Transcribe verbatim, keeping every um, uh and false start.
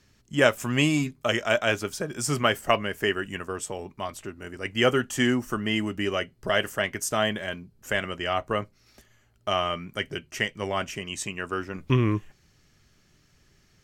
Yeah, for me, I, I, as I've said, this is my probably my favorite Universal monster movie. Like the other two for me would be like Bride of Frankenstein and Phantom of the Opera, um, like the Cha- the Lon Chaney Senior version. Mm-hmm.